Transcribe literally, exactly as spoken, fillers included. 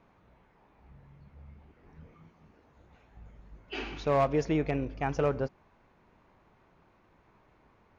So obviously you can cancel out this.